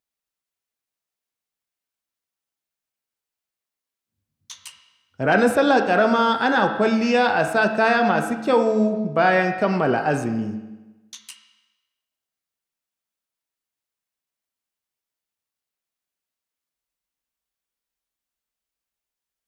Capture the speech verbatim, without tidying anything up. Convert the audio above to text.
Ranar Sallah ƙarama ana kwalliya a sa kaya masu kyau bayan kammala azumi.